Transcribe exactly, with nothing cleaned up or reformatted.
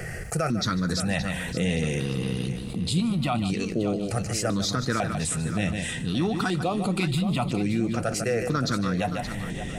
九段ちゃんがですね、えー、神社にを建てあの仕立てられたですね、妖怪願掛け神社という形で九段ちゃんがやって